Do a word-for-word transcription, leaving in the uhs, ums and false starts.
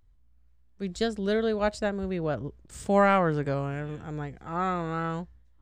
We just literally watched that movie, what, four hours ago. And I'm like, I don't know.